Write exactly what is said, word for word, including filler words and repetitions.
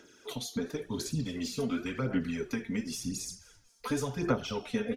transmettait aussi l'émission de débat Bibliothèque Médicis, présentée par Jean-Pierre